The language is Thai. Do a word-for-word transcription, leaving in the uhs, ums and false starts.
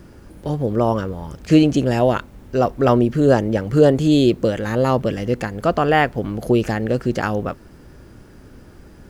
พอผมลองอ่ะหมอคือจริงๆแล้วอ่ะเราเรามีเพื่อนอย่างเพื่อนที่เปิดร้านเหล้าเปิดอะไรด้วยกันก็ตอนแรกผมคุยกันก็คือจะเอาแบบ